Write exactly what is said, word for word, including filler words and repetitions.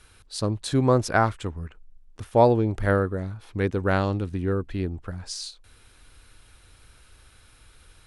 Some two months afterward, the following paragraph made the round of the European press.